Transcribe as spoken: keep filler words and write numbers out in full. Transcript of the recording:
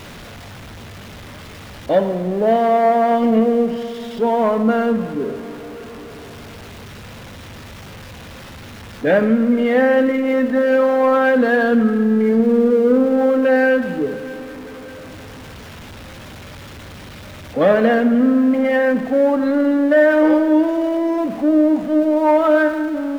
الله الصمد لم يلد ولم يولد ولم يكن له كفوا